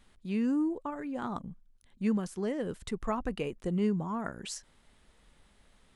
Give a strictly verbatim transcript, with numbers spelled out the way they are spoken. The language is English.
You are young. You must live to propagate the new Mars.